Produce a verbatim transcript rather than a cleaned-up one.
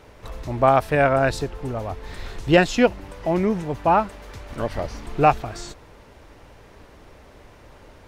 On va faire cette couleur là-bas. Bien sûr, on n'ouvre pas la face. La face.